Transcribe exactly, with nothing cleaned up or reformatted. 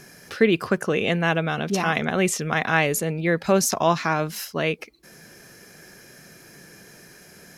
pretty quickly in that amount of time, yeah. at least in my eyes. And your posts all have like